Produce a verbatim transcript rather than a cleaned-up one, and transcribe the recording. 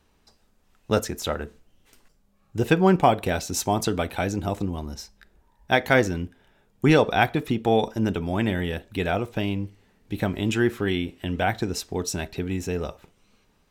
Let's get started. The FitMoin podcast is sponsored by Kaizen Health and Wellness. At Kaizen, we help active people in the Des Moines area get out of pain, become injury-free, and back to the sports and activities they love.